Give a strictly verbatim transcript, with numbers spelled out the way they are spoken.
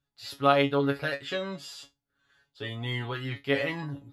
displayed all the collections, so you knew what you were getting.